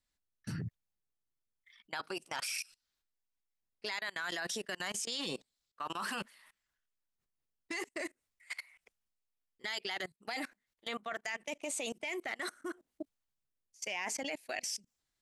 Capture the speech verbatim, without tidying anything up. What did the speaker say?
No, pues no. Claro, no, lógico, no es sí. ¿Cómo? No, y claro. Bueno, lo importante es que se intenta, ¿no? Se hace el esfuerzo.